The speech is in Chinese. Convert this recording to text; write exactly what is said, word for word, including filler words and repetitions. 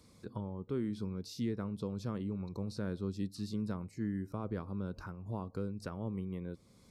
哦，对于整个企业当中，像以我们公司来说，其实执行长去发表他们的谈话跟展望明年的